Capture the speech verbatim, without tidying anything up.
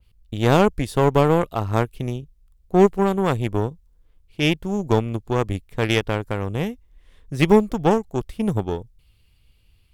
ইয়াৰ পিছৰবাৰৰ আহাৰখিনি ক'ৰ পৰানো আহিব সেইটোও গম নোপোৱা ভিক্ষাৰী এটাৰ কাৰণে জীৱনটো বৰ কঠিন হ'ব।